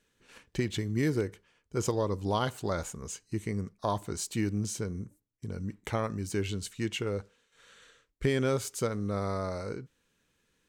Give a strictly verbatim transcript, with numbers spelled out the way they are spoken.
Teaching music, there's a lot of life lessons you can offer students and, you know, current musicians, future pianists, and uh,